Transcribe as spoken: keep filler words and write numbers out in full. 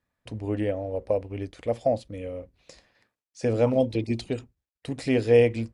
Tout brûler, hein, on va pas brûler toute la France, mais euh, c'est vraiment de détruire toutes les règles,